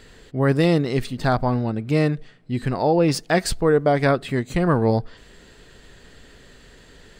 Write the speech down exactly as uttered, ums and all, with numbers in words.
where then if you tap on one again, you can always export it back out to your camera roll.